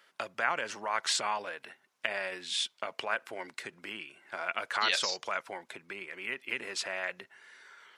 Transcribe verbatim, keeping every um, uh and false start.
about as rock solid as a platform could be, uh, a console yes. platform could be. I mean, it, it has had